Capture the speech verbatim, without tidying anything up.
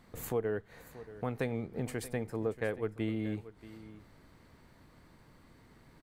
footer. One thing interesting to look at would be